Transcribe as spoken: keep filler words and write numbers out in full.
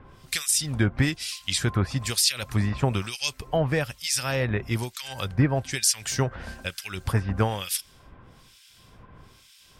Aucun signe de paix. Il souhaite aussi durcir la position de l'Europe envers Israël, évoquant d'éventuelles sanctions pour le président français.